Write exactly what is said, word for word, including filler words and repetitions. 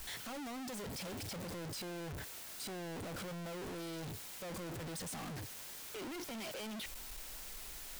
How long does it take typically to to like remotely locally produce a song? Within an inch.